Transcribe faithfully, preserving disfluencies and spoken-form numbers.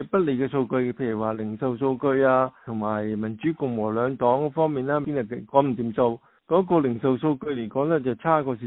不利嘅數據，譬如話零售數據啊，同埋民主共和兩黨方面啦，邊日講唔掂數，嗰個零售數據嚟講咧就差過